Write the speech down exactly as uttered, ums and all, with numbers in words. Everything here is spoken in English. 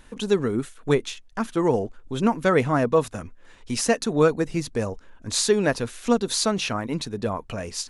Up to the roof, which, after all, was not very high above them, he set to work with his bill and soon let a flood of sunshine into the dark place.